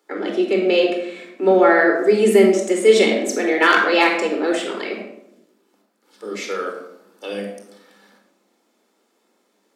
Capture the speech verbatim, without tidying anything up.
Like you can make more reasoned decisions when you're not reacting emotionally. For sure. I think